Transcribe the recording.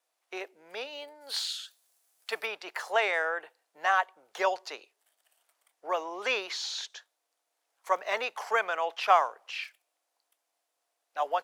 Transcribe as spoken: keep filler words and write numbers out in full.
It means to be declared not guilty, released from any criminal charge. Now, once